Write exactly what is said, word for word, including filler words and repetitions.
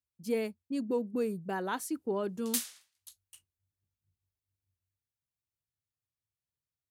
jẹ ní gbogbo ìgbà lásìkò ọdún.